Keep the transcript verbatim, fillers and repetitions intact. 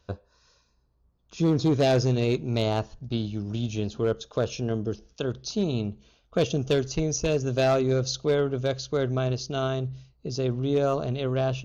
June two thousand eight Math B Regents. We're up to question number thirteen. Question thirteen says the value of square root of x squared minus nine is a real and irrational